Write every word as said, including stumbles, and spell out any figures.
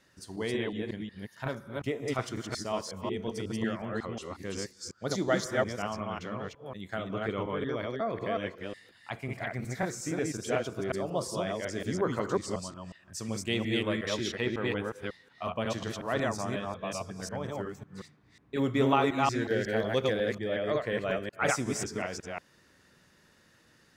It's a way that you can kind of get in touch with yourself and be able to be your own coach, because once you write things down on a journal and you kind of look it over, you're like, oh, okay, like, I can I can kind of see this objectively. It's almost like as if you were coaching someone and someone gave you like a sheet of paper with a bunch of different writings on it about something they're going through. It would be a lot easier to kind of look at it and be like, okay, like I see what this guy's at.